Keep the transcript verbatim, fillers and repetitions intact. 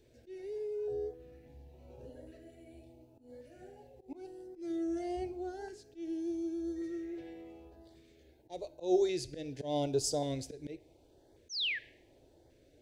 I've always been drawn to songs that make